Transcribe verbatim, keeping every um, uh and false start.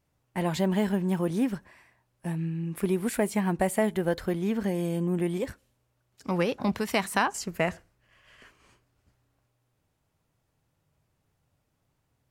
Alors j'aimerais revenir au livre. Euh, voulez-vous choisir un passage de votre livre et nous le lire ? Oui, on peut faire ça. Super.